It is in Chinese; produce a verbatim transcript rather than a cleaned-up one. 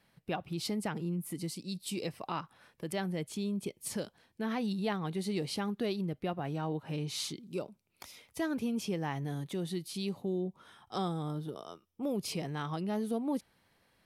表皮生长因子，就是 E G F R 的这样子的基因检测，那它一样、哦、就是有相对应的标靶药物可以使用。这样听起来呢，就是几乎呃目前啦，应该是说目前